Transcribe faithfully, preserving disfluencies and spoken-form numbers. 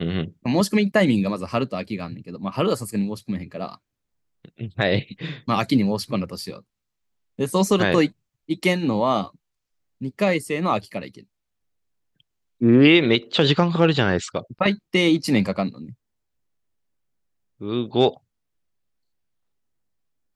うん、申し込みタイミングがまず春と秋があるんだけど、まあ春はさすがに申し込めへんから、はい。まあ秋に申し込んだとしよう。で、そうすると、はい、いけんのは、にかい生の秋からいける。ええー、めっちゃ時間かかるじゃないですか。最低いちねんかかるのね。すごっ。